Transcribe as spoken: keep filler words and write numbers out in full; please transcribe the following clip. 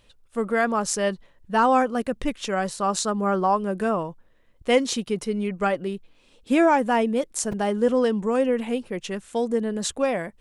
for Grandma said, "Thou art like a picture I saw somewhere long ago." Then she continued brightly, "Here are thy mitts and thy little embroidered handkerchief folded in a square.